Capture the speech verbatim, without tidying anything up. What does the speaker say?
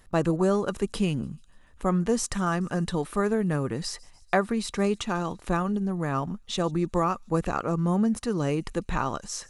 by the will of the king. From this time until further notice, every stray child found in the realm shall be brought without a moment's delay to the palace.